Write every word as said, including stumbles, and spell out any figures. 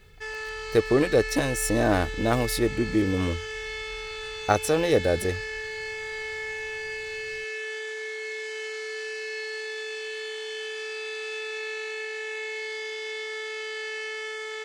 Tepro no da chance a na ahosuo bibiri no mu. Atar no yɛ dade.